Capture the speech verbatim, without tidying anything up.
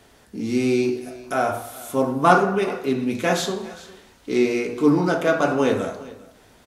y a formarme, en mi caso, eh, con una capa nueva.